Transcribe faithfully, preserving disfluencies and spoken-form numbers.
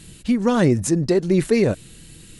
He writhes in deadly fear.